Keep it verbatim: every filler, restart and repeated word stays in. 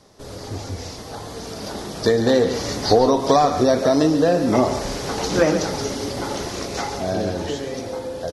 Then at four o'clock you are coming there? No. When? Uh,